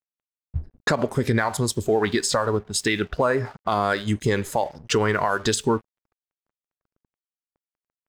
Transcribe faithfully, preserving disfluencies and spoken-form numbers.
Couple quick announcements before we get started with the state of play. Uh, you can fall, join our Discord